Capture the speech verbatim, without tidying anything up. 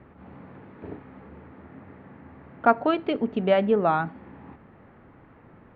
какой ты у тебя дела